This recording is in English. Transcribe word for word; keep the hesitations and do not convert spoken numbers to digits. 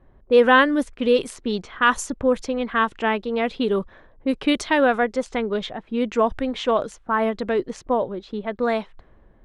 They ran with great speed, half supporting and half dragging our hero, who could however distinguish a few dropping shots fired about the spot which he had left.